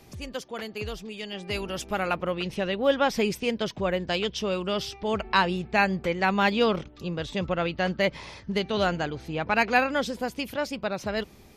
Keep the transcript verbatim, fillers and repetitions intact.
trescientos cuarenta y dos millones de euros para la provincia de Huelva, seiscientos cuarenta y ocho euros por habitante, la mayor inversión por habitante de toda Andalucía. Para aclararnos estas cifras y para saber